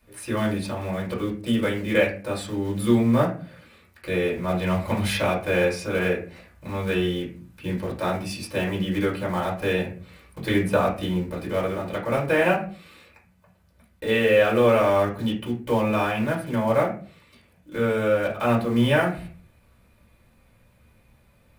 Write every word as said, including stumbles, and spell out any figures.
Lezione, diciamo, introduttiva in diretta su Zoom, che immagino conosciate essere uno dei più importanti sistemi di videochiamate utilizzati in particolare durante la quarantena. E allora, quindi tutto online finora, eh, anatomia,